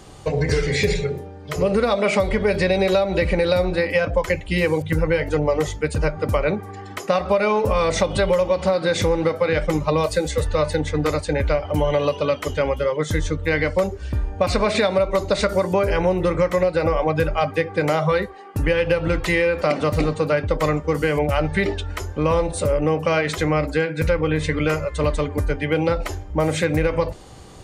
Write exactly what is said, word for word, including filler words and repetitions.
ভিডিওটি শেষ করি। বন্ধুরা, আমরা সংক্ষেপে জেনে নিলাম, দেখে নিলাম যে এয়ার পকেট কি এবং কিভাবে একজন মানুষ বেঁচে থাকতে পারেন। তারপরেও সবচেয়ে বড় কথা যে সুমন ব্যাপারী এখন ভালো আছেন, সুস্থ আছেন, সুন্দর আছেন, এটা মহান আল্লাহ তাআলার প্রতি আমাদের অবশ্যই শুকরিয়া জ্ঞাপন। পাশাপাশি আমরা প্রত্যাশা করব এমন দুর্ঘটনা যেন আমাদের আর দেখতে না হয়। বিআইডব্লিউটিএ তার যথাযথ দায়িত্ব পালন করবে এবং আনফিট লঞ্চ, নৌকা, স্টিমার যেটা বলি সেগুলো চলাচল করতে দিবেন না। মানুষের নিরাপত্তা